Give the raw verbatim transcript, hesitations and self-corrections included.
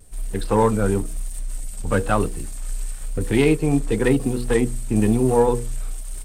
extraordinary vitality. But creating a great new state in the new world